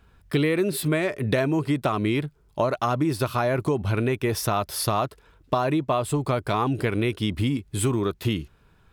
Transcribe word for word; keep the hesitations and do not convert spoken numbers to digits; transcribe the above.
Clearance میں ڈیموں کی تعمیر اور آبی ذخائر کو بھرنے کے ساتھ ساتھ پاری پاسوں کا کام کرنے کی بھی ضرورت تھی۔